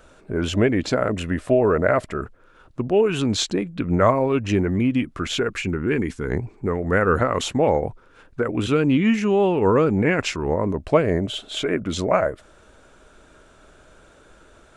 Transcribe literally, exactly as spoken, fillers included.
As many times before and after, the boy's instinctive knowledge and immediate perception of anything, no matter how small, that was unusual or unnatural on the plains saved his life.